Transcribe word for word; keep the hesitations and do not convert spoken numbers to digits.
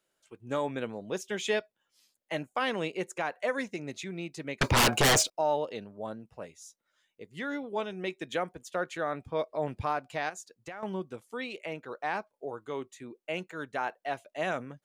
with no minimum listenership. And finally, it's got everything that you need to make a podcast all in one place. If you want to make the jump and start your own, po- own podcast, download the free Anchor app or go to anchor dot f m